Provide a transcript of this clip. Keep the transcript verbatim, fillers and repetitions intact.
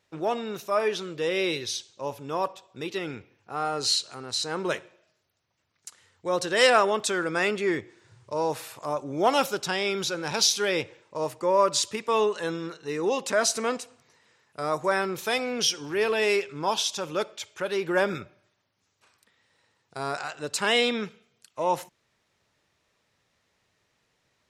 one thousand days of not meeting as an assembly. Well, today I want to remind you of uh, one of the times in the history of God's people in the Old Testament uh, when things really must have looked pretty grim. Uh, at the time of